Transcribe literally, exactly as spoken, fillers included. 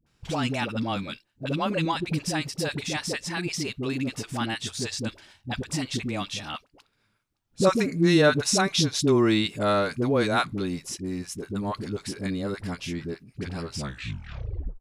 playing out at the moment? At the moment, it might be contained to Turkish assets. How do you see it bleeding into the financial system and potentially beyond, Shahab? So I think the uh, the sanction story, uh, the way that bleeds is that the market looks at any other country that could have a sanction.